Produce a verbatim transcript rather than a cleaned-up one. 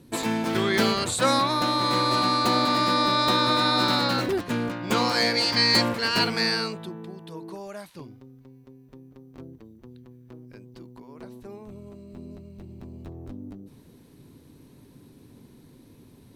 Tuyo son. No debí mezclarme en tu puto corazón. En tu corazón.